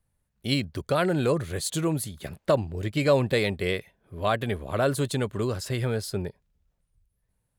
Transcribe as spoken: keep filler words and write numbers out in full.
ఈ దుకాణంలో rest rooms ఎంత మురికిగా ఉంటాయంటే, వాటిని వాడాల్సి వచ్చినప్పుడు అసహ్యమేస్తుంది.